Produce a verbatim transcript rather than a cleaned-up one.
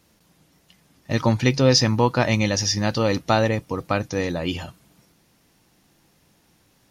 El conflicto desemboca en el asesinato del padre por parte de la hija.